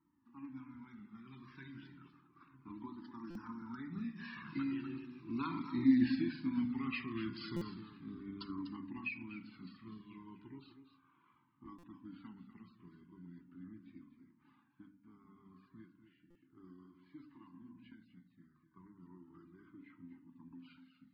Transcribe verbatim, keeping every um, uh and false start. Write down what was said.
Второй мировой войны, награда союзников в годы Второй мировой войны. И, да, и, естественно, напрашивается, напрашивается сразу же вопрос, такой самый простой, я думаю, и примитивный. Это следующий. Все страны, участники Второй мировой войны, я хочу, там больше